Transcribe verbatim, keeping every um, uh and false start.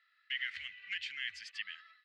Мегафон начинается с тебя.